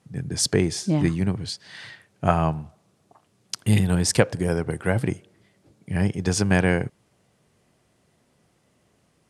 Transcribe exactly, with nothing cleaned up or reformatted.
the, the space, yeah. the universe. Um, and, you know, it's kept together by gravity, right? It doesn't matter